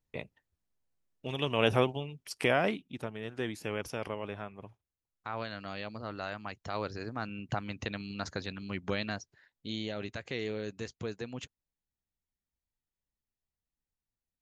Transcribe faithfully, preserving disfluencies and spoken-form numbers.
Bien. Uno de los mejores álbumes que hay y también el de Viceversa de Rauw Alejandro. Ah, bueno, no habíamos hablado de Mike Towers. Ese man también tiene unas canciones muy buenas. Y ahorita que eh, después de mucho